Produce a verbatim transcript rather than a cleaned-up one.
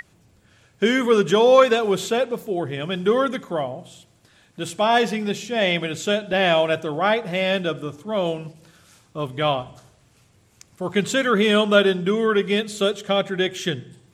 who for the joy that was set before him endured the cross, despising the shame, and is set down at the right hand of the throne of God. For consider him that endured against such contradiction,